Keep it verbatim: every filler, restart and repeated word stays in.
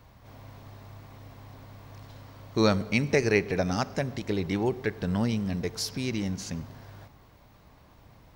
who am integrated and authentically devoted to knowing and experiencing